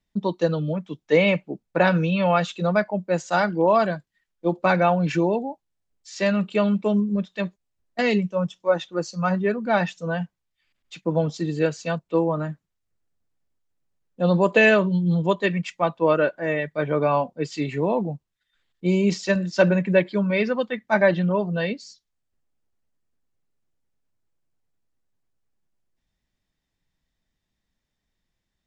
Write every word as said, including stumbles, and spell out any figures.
não estou tendo muito tempo, para mim eu acho que não vai compensar agora eu pagar um jogo, sendo que eu não estou muito tempo com ele, então tipo, eu acho que vai ser mais dinheiro gasto, né? Tipo, vamos se dizer assim, à toa, né? Eu não vou ter, eu não vou ter vinte e quatro horas para jogar esse jogo e sendo, sabendo que daqui a um mês eu vou ter que pagar de novo, não é isso?